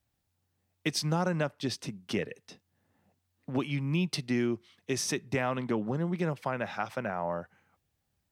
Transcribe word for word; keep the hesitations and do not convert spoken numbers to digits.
It's not enough just to get it. What you need to do is sit down and go, when are we going to find a half an hour